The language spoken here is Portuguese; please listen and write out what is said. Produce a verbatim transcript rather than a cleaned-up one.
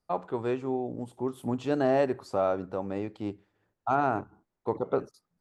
porque eu vejo uns cursos muito genéricos, sabe? Então, meio que, ah, qualquer pessoa.